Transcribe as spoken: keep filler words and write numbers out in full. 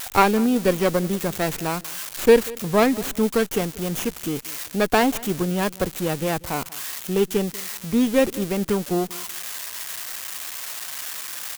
عالمی درجہ بندی کا فیصلہ صرف ورلڈ سنوکر چیمپئن شپ کے نتائج کی بنیاد پر کیا گیا تھا، لیکن دیگر ایونٹوں کو